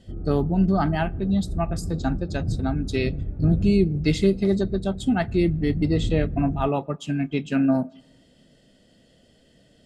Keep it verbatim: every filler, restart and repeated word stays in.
তো বন্ধু, আমি আরেকটা জিনিস তোমার কাছ থেকে জানতে চাচ্ছিলাম যে তুমি কি দেশে থেকে যেতে চাচ্ছো নাকি বি- বিদেশে কোনো ভালো অপরচুনিটির জন্য?